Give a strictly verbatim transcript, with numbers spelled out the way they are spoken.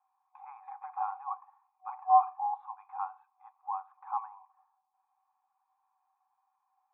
case if we can't do it. But also because it was coming